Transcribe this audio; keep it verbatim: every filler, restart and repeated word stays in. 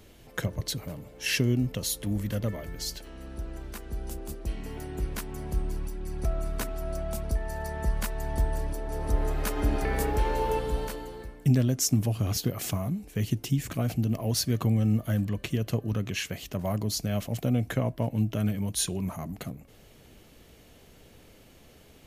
Körper zu hören. Schön, dass du wieder dabei bist. In der letzten Woche hast du erfahren, welche tiefgreifenden Auswirkungen ein blockierter oder geschwächter Vagusnerv auf deinen Körper und deine Emotionen haben kann.